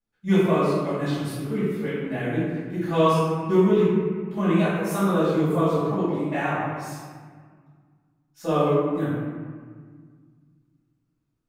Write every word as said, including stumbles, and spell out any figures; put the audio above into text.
U F Os have got national security threat narrative because you're really pointing out that some of those U F Os are probably ours. So, you know,